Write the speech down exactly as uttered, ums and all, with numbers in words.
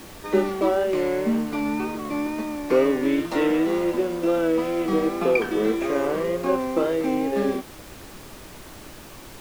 the fire, but we didn't light it, but we're trying to fight it.